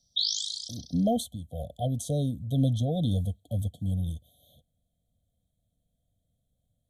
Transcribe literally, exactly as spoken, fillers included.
most people, I would say the majority of the of the community,